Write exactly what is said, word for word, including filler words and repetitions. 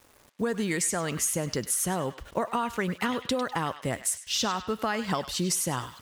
Whether you're selling scented soap or offering outdoor outfits, Shopify helps you sell.